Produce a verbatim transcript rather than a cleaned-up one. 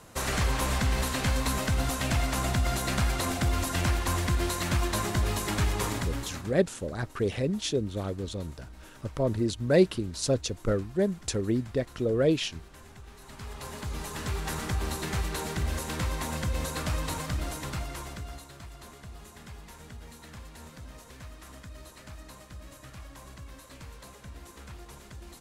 The dreadful apprehensions I was under upon his making such a peremptory declaration.